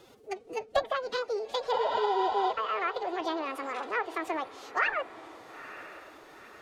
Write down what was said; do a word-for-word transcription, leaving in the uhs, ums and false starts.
the, the big saggy panty fake hair. I, I don't know, I think it was more genuine on some level. Now it just sounds sort of like, well, I want